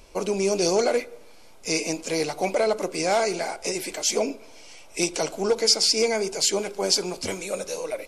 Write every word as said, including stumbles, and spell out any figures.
de un millón de dólares eh, entre la compra de la propiedad y la edificación, y calculo que esas cien habitaciones pueden ser unos tres millones de dólares.